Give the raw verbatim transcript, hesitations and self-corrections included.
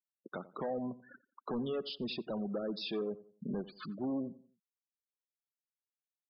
kakom, koniecznie się tam udajcie w gół.